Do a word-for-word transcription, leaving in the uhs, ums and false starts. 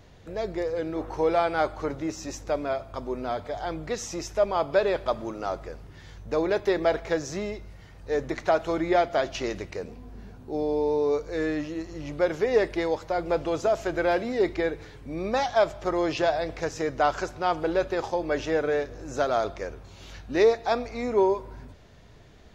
نگ انو کولانا کردی سیستم قبول ناکن ام گس سیستما بره قبول ناکن دولت مرکزی دکتاتوریاتا چه دکن و جبرفیه که وقتاک ما دوزا فدرالیه کر ما اف پروژه ان کسی داخست ناف ملت خو مجیر زلال کر لی ام ایرو